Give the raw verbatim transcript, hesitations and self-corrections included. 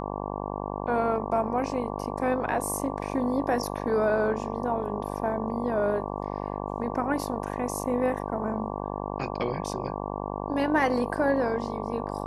Euh, bah moi j'ai été quand même assez punie parce que euh, je vis dans une famille. Euh, mes parents ils sont très sévères quand même. Ah, ah ouais, c'est vrai. Même à l'école, euh, j'ai eu des